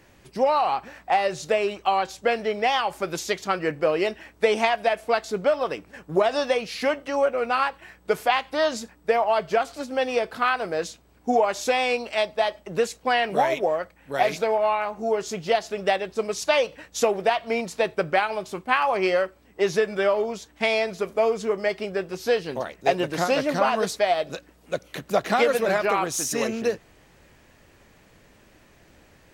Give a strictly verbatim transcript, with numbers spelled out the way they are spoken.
Draw as they are spending now for the six hundred billion dollars. They have that flexibility. Whether they should do it or not, the fact is there are just as many economists who are saying that this plan right, won't work right. as there are who are suggesting that it's a mistake. So that means that the balance of power here is in those hands of those who are making the decisions. Right. And the, the decision the Congress, by the Fed, the, the, the Congress would have to rescind situation,